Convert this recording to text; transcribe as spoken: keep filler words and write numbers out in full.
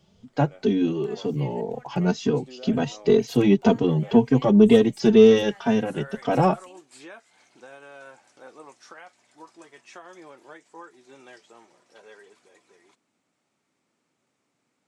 だというその話を聞きまして、そういう多分東京から無理やり連れ帰られてから、